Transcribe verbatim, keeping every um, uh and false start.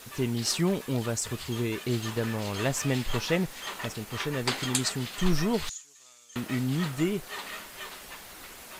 cette émission. On va se retrouver évidemment la semaine prochaine. La semaine prochaine avec une émission toujours sur une idée